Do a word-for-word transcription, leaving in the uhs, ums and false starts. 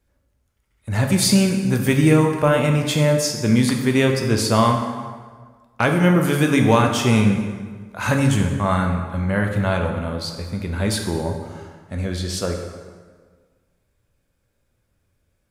And have you seen the video by any chance? The music video to this song? I remember vividly watching Hanijun on American Idol when I was, I think, in high school, and he was just like